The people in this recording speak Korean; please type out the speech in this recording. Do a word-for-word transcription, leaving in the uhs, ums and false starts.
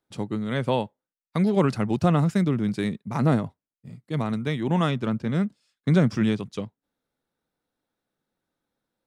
적응을 해서 한국어를 잘 못하는 학생들도 이제 많아요. 예, 꽤 많은데 이런 아이들한테는 굉장히 불리해졌죠.